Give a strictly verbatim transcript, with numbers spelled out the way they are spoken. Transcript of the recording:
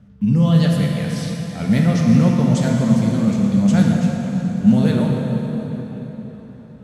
No haya ferias, al menos no como se han conocido en los últimos años. Un modelo